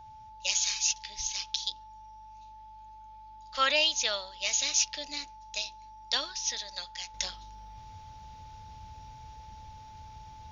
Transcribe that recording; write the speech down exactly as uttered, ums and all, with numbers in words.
優しく咲き、これ以上優しくなってどうするのかと。